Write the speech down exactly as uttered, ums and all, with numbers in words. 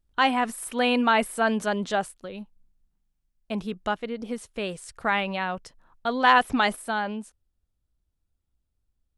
I have slain my sons unjustly. And he buffeted his face, crying out, Alas, my sons!